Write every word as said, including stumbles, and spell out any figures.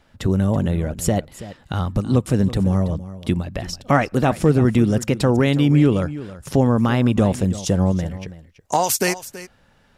two and oh. I know you're upset, uh, but look for them tomorrow. I'll do my best. All right, without further ado, let's get to Randy Mueller, former Miami Dolphins general manager. Allstate.